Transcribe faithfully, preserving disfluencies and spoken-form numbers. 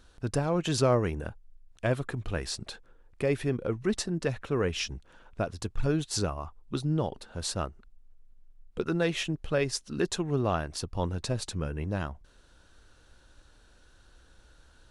The Dowager Tsarina, ever complacent, gave him a written declaration that the deposed Tsar was not her son. But the nation placed little reliance upon her testimony now.